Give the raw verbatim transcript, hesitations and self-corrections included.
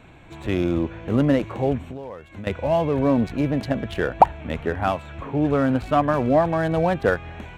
to eliminate cold floors, to make all the rooms even temperature, make your house cooler in the summer, warmer in the winter,